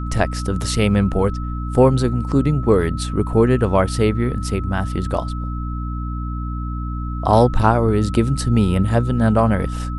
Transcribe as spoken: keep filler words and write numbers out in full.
text of the same import forms the concluding words recorded of our Savior in Saint Matthew's Gospel. All power is given to me in heaven and on earth.